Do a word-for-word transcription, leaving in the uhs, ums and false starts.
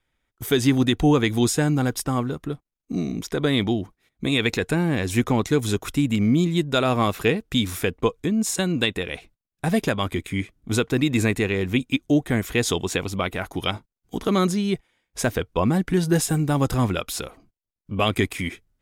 Vous faisiez vos dépôts avec vos scènes dans la petite enveloppe, là? Hum, c'était bien beau. Mais avec le temps, à ce compte-là vous a coûté des milliers de dollars en frais, puis vous ne faites pas une scène d'intérêt. Avec la Banque Q, vous obtenez des intérêts élevés et aucun frais sur vos services bancaires courants. Autrement dit, ça fait pas mal plus de scènes dans votre enveloppe, ça. Banque Q,